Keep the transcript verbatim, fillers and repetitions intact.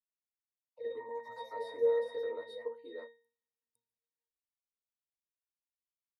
Esta capacidad será la escogida.